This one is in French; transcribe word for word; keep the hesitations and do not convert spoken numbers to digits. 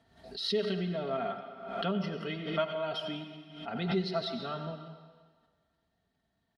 se révélera dangereux par la suite avec des accidents.